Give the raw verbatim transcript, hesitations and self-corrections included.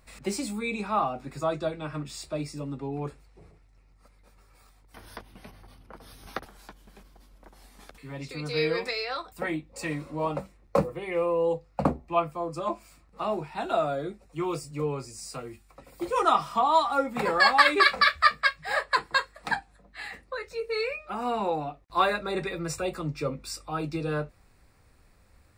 This is really hard because I don't know how much space is on the board. You ready Should to reveal? Do reveal? Three, two, one, reveal. Blindfolds off. Oh, hello. Yours, yours is so... You've got a heart over your eye. What do you think? Oh, I made a bit of a mistake on jumps. I did a...